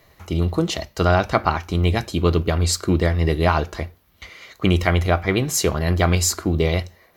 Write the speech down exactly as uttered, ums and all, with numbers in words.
di un concetto, dall'altra parte in negativo dobbiamo escluderne delle altre. Quindi tramite la prevenzione andiamo a escludere